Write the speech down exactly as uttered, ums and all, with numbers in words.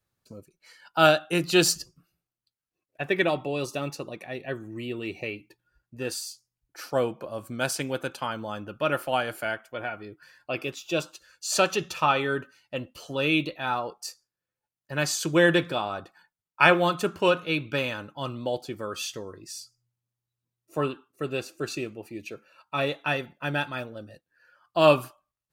movie. Uh, it just, I think it all boils down to like, I, I really hate this trope of messing with the timeline, the butterfly effect, what have you. Like, it's just such a tired and played out. And I swear to God, I want to put a ban on multiverse stories for for this foreseeable future. I, I I'm at my limit of